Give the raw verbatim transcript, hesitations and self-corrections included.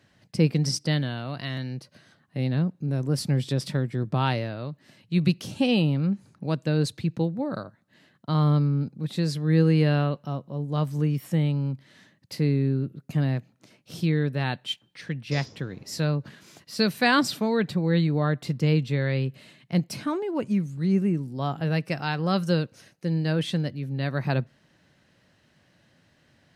taken to Steno, and, you know, the listeners just heard your bio. You became what those people were, um, which is really a, a, a lovely thing to kind of hear that t- trajectory. So, so fast forward to where you are today, Jerry, and tell me what you really love. Like, I love the the notion that you've never had a